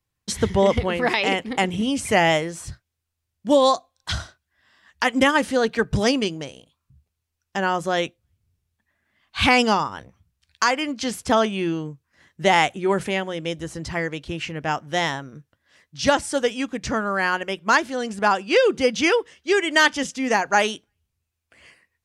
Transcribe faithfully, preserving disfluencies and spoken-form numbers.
just the bullet points. Right. And, and he says, well, now I feel like you're blaming me. And I was like, hang on. I didn't just tell you that your family made this entire vacation about them just so that you could turn around and make my feelings about you, did you? You did not just do that, right?